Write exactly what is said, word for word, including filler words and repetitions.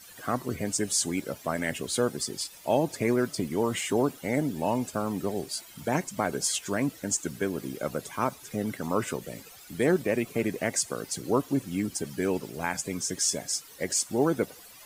comprehensive suite of financial services, all tailored to your short and long-term goals. Backed by the strength and stability of a top ten commercial bank, their dedicated experts work with you to build lasting success. Explore the